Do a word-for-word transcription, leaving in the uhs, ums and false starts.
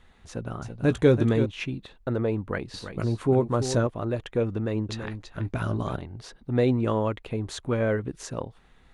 said I. Let go the main sheet and the main brace. Running forward myself, I let go the main tack and bow lines. The main yard came square of itself.